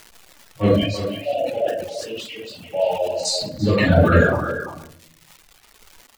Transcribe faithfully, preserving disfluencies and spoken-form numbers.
Okay, so we all sensors and balls looking at radar.